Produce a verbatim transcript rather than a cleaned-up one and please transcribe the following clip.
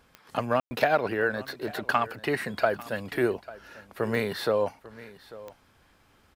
I'm running cattle here, and it's it's a competition type thing too, for me. So